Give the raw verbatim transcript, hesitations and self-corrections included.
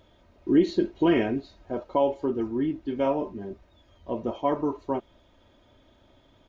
Recent plans have called for the redevelopment of the harbourfront.